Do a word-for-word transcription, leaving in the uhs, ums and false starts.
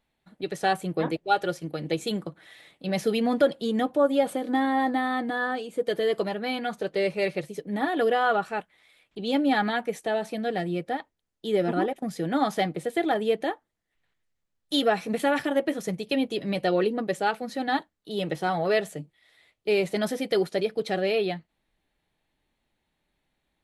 Yo pesaba ¿Ya? cincuenta y cuatro, cincuenta y cinco y me subí un montón y no podía hacer nada, nada, nada. Hice, traté de comer menos, traté de hacer ejercicio, nada lograba bajar. Y vi a mi mamá que estaba haciendo la dieta y de verdad Ujú. le funcionó. O sea, empecé a hacer la dieta y baj- empecé a bajar de peso. Sentí que mi ti- metabolismo empezaba a funcionar y empezaba a moverse. Este, no sé si te gustaría escuchar de ella.